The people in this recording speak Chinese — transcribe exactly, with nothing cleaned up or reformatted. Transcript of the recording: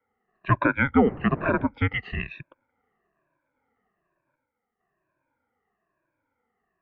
就感觉让我们觉得拍得更接地气一些。